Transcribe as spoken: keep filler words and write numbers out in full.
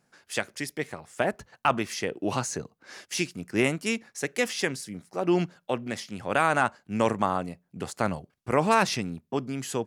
Však přispěchal Fed, aby vše uhasil. Všichni klienti se ke všem svým vkladům od dnešního rána normálně dostanou. Prohlášení, pod ním jsou